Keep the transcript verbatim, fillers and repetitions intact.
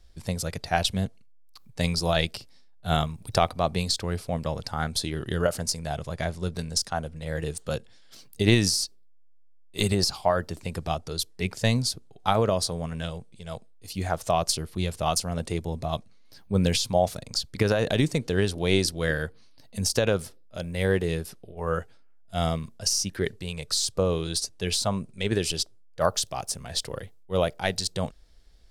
things like attachment, things like um, we talk about being story formed all the time. So you're you're referencing that of like, I've lived in this kind of narrative, but it is it is hard to think about those big things. I would also want to know, you know, if you have thoughts or if we have thoughts around the table about when there's small things, because I, I do think there is ways where instead of a narrative or um, a secret being exposed, there's some, maybe there's just dark spots in my story where like, I just don't